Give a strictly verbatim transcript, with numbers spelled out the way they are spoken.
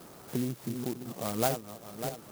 Feeling seafood uh, like uh, like